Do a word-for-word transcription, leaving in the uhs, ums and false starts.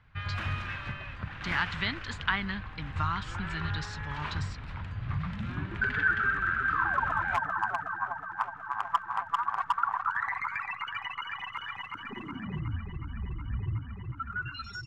Der Advent ist eine, im wahrsten Sinne des Wortes,